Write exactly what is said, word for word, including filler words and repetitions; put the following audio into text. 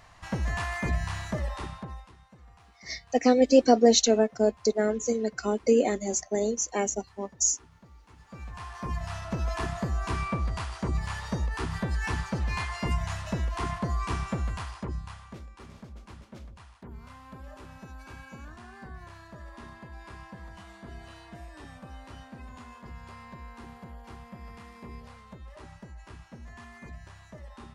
The committee published a record denouncing McCarthy and his claims as a hoax.